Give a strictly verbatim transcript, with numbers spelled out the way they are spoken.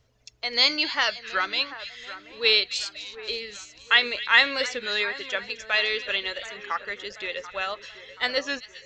And then you have drumming, which is, I'm I'm most familiar with the jumping spiders, but I know that some cockroaches do it as well. And this is